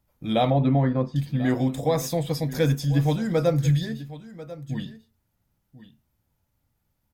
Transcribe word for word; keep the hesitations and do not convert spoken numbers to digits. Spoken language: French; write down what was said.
L'amendement identique numéro trois cent soixante-treize est-il défendu, Madame Dubié ? Oui.